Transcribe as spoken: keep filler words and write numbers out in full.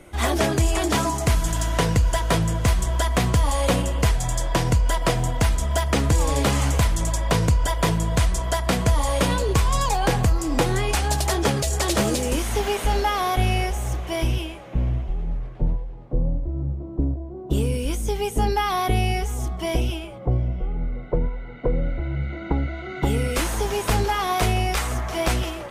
I don't need no